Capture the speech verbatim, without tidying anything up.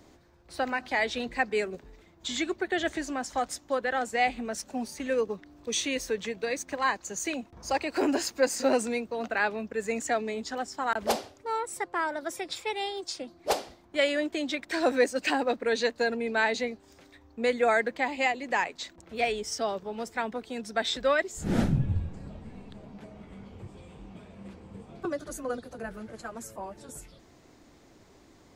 sua maquiagem e cabelo. Te digo porque eu já fiz umas fotos poderosérrimas com cílio postiço de dois quilates, assim. Só que quando as pessoas me encontravam presencialmente, elas falavam: nossa, Paula, você é diferente. E aí eu entendi que talvez eu tava projetando uma imagem melhor do que a realidade. E é isso, ó. Vou mostrar um pouquinho dos bastidores. No momento eu tô simulando que eu tô gravando pra tirar umas fotos.